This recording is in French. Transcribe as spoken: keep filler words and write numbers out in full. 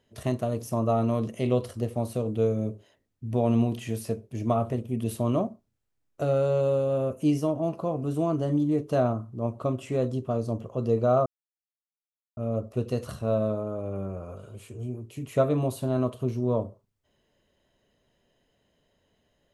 Trent Alexander-Arnold et l'autre défenseur de Bournemouth, je sais, je me rappelle plus de son nom. Euh, ils ont encore besoin d'un milieu de terrain. Donc, comme tu as dit, par exemple, Odegaard, euh, peut-être, euh, je- je- tu, tu avais mentionné un autre joueur.